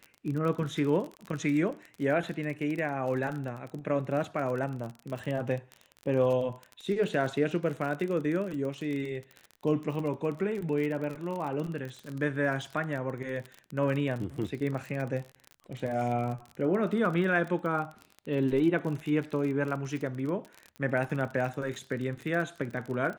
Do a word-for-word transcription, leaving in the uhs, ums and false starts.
y no lo consiguió, consiguió y ahora se tiene que ir a Holanda. Ha comprado entradas para Holanda, imagínate. Pero sí, o sea, si es súper fanático, tío, yo sí, Cold, por ejemplo, Coldplay, voy a ir a verlo a Londres en vez de a España porque no venían. Uh-huh. Así que imagínate. O sea, pero bueno, tío, a mí en la época el de ir a concierto y ver la música en vivo me parece una pedazo de experiencia espectacular